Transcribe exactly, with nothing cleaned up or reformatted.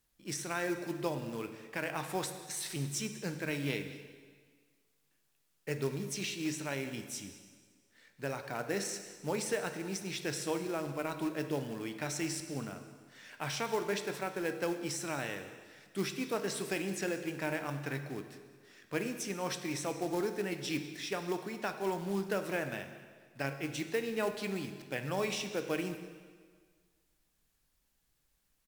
Israel cu Domnul, care a fost sfințit între ei. Edomiții și israeliții. De la Cades, Moise a trimis niște soli la împăratul Edomului ca să-i spună: așa vorbește fratele tău Israel, tu știi toate suferințele prin care am trecut. Părinții noștri s-au pogorât în Egipt și am locuit acolo multă vreme, dar egiptenii ne-au chinuit, pe noi și pe părinți